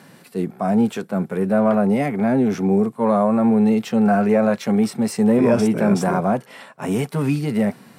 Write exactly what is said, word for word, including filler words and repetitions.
k tej pani, čo tam predávala, nejak na ňu žmúrkol a ona mu niečo naliala, čo my sme si nemohli jasne, tam jasne. dávať. A je to vidieť, jak